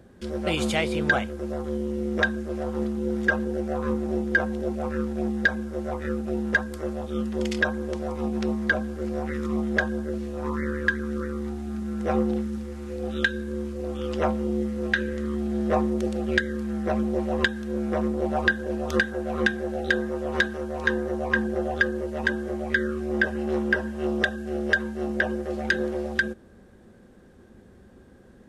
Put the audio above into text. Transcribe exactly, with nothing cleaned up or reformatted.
Please chase him away.